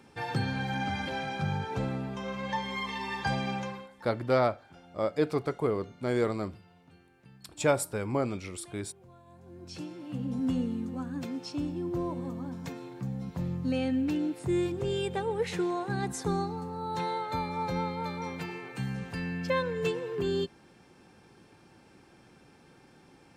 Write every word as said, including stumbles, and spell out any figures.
Когда э, это такое вот, наверное, частое менеджерское